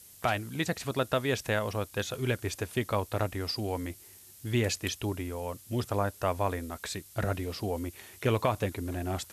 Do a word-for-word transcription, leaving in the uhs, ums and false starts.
päin. Lisäksi voit laittaa viestejä osoitteessa yle piste fi kautta Radio Suomi viestistudioon. Muista laittaa valinnaksi Radio Suomi kello kaksikymmentä asti.